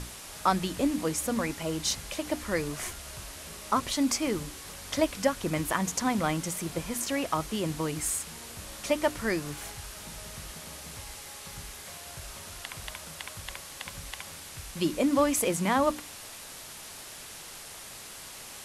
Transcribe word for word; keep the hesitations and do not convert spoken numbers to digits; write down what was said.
On the invoice summary page, click Approve. Option two. Click Documents and Timeline to see the history of the invoice. Click Approve. The invoice is now approved.